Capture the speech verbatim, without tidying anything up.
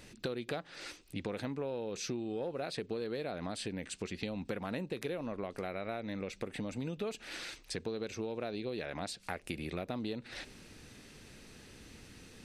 histórica, y por ejemplo su obra se puede ver además en exposición permanente, creo, nos lo aclararán en los próximos minutos, se puede ver su obra, digo, y además adquirirla también